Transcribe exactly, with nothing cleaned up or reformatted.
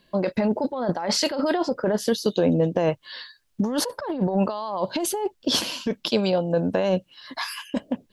이게 밴쿠버는 날씨가 흐려서 그랬을 수도 있는데 물 색깔이 뭔가 회색 느낌이었는데